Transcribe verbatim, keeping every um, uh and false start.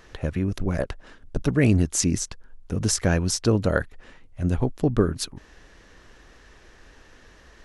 heavy with wet, but the rain had ceased, though the sky was still dark, and the hopeful birds